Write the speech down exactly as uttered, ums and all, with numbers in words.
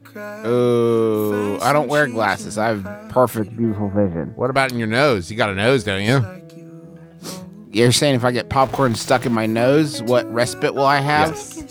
Oh, I don't wear glasses. I have perfect, beautiful vision. What about in your nose? You got a nose, don't you? You're saying if I get popcorn stuck in my nose, what respite will I have? Yes.